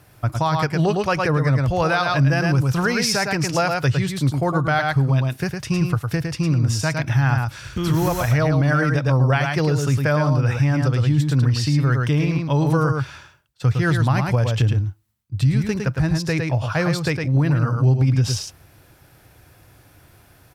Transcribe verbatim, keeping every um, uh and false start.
My clock, it looked like they were going to pull it out, and then with three seconds left, the Houston quarterback, who went fifteen for fifteen in the second half, threw up a Hail Mary that miraculously fell into the hands of a Houston receiver. Game over. So here's my question. Do you think the Penn State-Ohio State winner will be decided?